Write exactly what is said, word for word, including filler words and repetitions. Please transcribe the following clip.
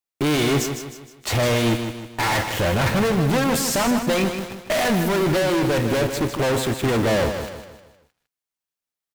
is take action. I mean, do something every day that gets you closer to your goal.